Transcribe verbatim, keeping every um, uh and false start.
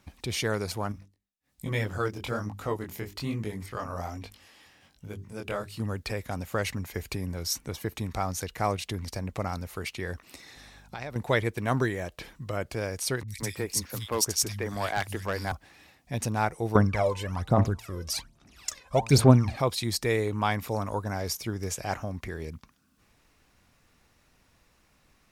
to share this one. You may have heard the term COVID fifteen being thrown around, the the dark humored take on the freshman fifteen, those those fifteen pounds that college students tend to put on the first year. I haven't quite hit the number yet, but uh, it's certainly taking some focus to stay more active right now and to not overindulge in my comfort foods. Hope this one helps you stay mindful and organized through this at-home period.